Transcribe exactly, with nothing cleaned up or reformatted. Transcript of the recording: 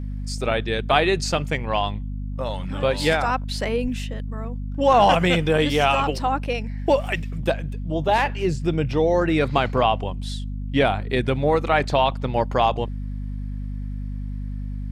that I did, but I did something wrong. Oh no! But yeah, stop saying shit, bro. Well, I mean, uh, yeah. Stop well, talking. Well, I, that, well, that is the majority of my problems. Yeah, it, the more that I talk, the more problem.